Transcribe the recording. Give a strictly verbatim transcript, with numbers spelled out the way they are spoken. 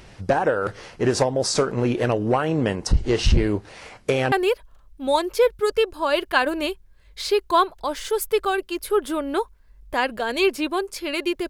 better. It is almost certainly an alignment issue. And মঞ্চের প্রতি ভয়ের কারণে সে কম অস্বস্তিকর কিছুর জন্য তার গানের জীবন ছেড়ে দিতে